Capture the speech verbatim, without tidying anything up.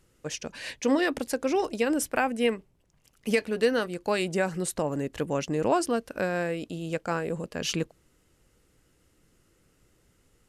Що? Чому я про це кажу? Я насправді, як людина, в якої діагностований тривожний розлад, і яка його теж лікує,